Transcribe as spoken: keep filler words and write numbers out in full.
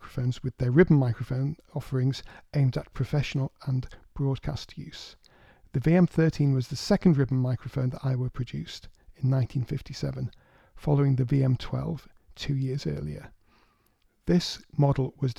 microphones with their ribbon microphone offerings aimed at professional and broadcast use. The V M thirteen was the second ribbon microphone that I W A produced in nineteen fifty-seven, following the V M twelve two years earlier. This model was